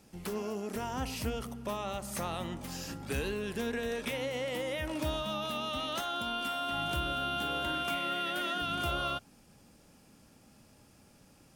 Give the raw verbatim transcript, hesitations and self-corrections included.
Тұра шықпасаң бүлдірген